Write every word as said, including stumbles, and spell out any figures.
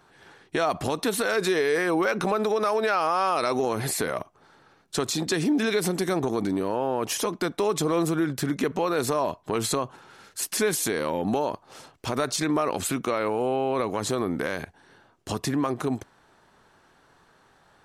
야, 버텼어야지. 왜 그만두고 나오냐? 라고 했어요. 저 진짜 힘들게 선택한 거거든요. 추석 때 또 저런 소리를 들을 게 뻔해서 벌써 스트레스예요. 뭐 받아칠 말 없을까요? 라고 하셨는데 버틸 만큼